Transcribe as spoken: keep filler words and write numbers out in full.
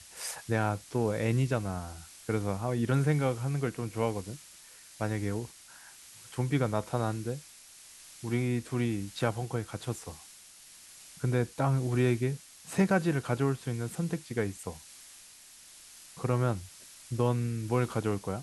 내가 또 N이잖아. 그래서 아, 이런 생각하는 걸 좀 좋아하거든. 만약에 오- 좀비가 나타나는데 우리 둘이 지하 벙커에 갇혔어. 근데 딱 우리에게 세 가지를 가져올 수 있는 선택지가 있어. 그러면 넌 뭘 가져올 거야?